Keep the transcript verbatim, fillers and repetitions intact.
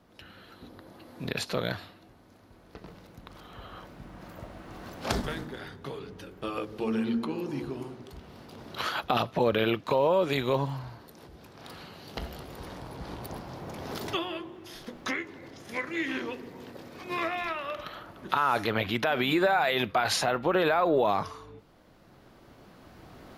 ¿Y esto qué? Venga, Colt, a por el código. A por el código. ¡Qué frío! Ah, que me quita vida el pasar por el agua.